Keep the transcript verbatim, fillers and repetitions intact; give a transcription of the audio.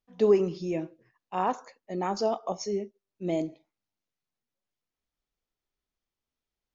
doing here? asked another of the men.